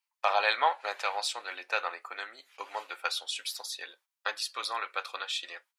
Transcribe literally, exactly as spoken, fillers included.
Parallèlement, l'intervention de l'État dans l'économie augmente de façon substantielle, indisposant le patronat chilien.